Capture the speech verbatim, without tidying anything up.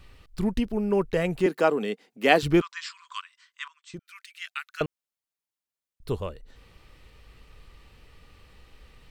ত্রুটিপূর্ণ ট্যাঙ্কের কারণে গ্যাস বেরোতে শুরু করে এবং ছিদ্রটিকে আটকানোর জন্য ব্যর্থ হয়।